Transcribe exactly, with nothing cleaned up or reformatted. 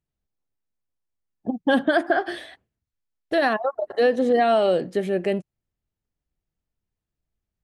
对啊，我觉得就是要就是跟